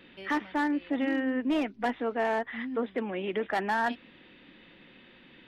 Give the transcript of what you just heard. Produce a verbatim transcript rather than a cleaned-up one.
発散するね、場所がどうしてもいるかな。